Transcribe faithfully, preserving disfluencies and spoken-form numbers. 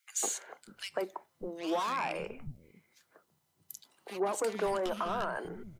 Like, why? What was going on?